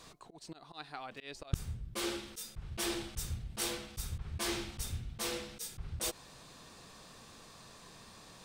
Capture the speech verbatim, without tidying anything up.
quarter note hi-hat ideas that I've